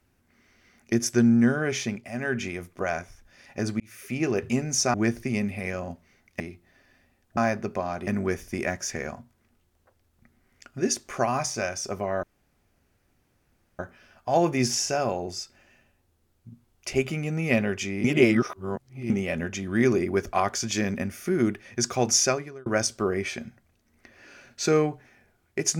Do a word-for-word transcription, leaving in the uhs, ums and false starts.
It's the nourishing energy of breath as we feel it inside with the inhale, inside the body, and with the exhale. This process of our, all of these cells taking in the energy, in the energy really with oxygen and food is called cellular respiration. So it's